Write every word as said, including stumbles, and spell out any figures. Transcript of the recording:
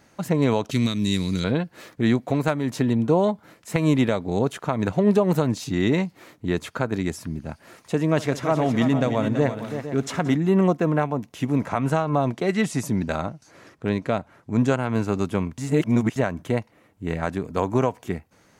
생일 워킹맘님 오늘. 육공삼일칠 님도 생일이라고 축하합니다. 홍정선 씨. 예, 축하드리겠습니다. 최진관 씨가 차가 너무 밀린다고 하는데 이 차 밀리는 것 때문에 한번 기분 감사한 마음 깨질 수 있습니다. 그러니까 운전하면서도 좀 찌직누비지 않게 예, 아주 너그럽게